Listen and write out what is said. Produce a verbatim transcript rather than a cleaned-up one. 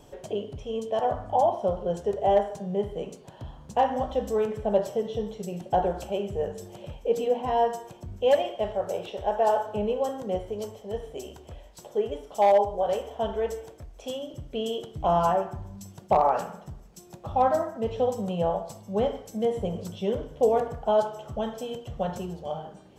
eighteen that are also listed as missing. I want to bring some attention to these other cases. If you have any information about anyone missing in Tennessee, please call one eight hundred T B I find. Carter Mitchell Neal went missing June fourth of twenty twenty-one.